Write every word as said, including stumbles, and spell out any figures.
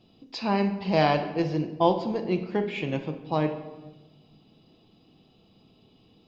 TimePad is an ultimate encryption if applied